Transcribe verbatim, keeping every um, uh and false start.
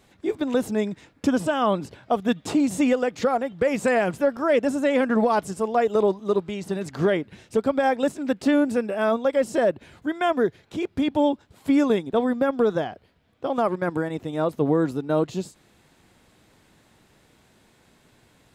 You've been listening to the sounds of the T C Electronic bass amps. They're great. This is eight hundred watts. It's a light little little beast, and it's great. So come back, listen to the tunes, and uh, like I said, remember, keep people feeling. They'll remember that. They'll not remember anything else, the words, the notes. Just